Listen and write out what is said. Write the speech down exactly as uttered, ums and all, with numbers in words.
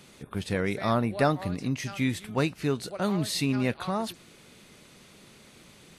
Secretary Arnie Duncan introduced Wakefield's own senior class